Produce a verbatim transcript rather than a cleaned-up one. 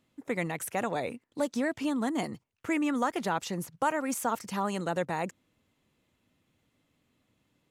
for your next getaway, like European linen, premium luggage options, buttery soft Italian leather bags,